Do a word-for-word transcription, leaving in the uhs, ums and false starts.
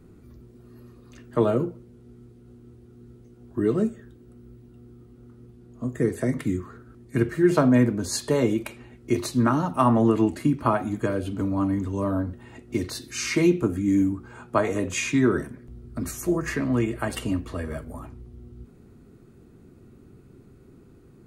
Hello? Really? Okay, thank you. It appears I made a mistake. It's not I'm a Little Teapot you guys have been wanting to learn. It's Shape of You by Ed Sheeran. Unfortunately, I can't play that one.